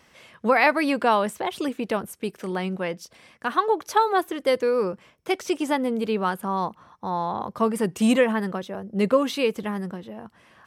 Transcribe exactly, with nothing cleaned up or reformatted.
Wherever you go, especially if you don't speak the language. 그러니까 한국 처음 왔을 때도 택시 기사님들이 와서 어, 거기서 딜을 하는 거죠. negotiate를 하는 거죠.